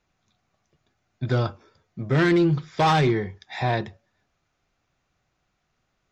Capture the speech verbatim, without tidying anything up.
The burning fire had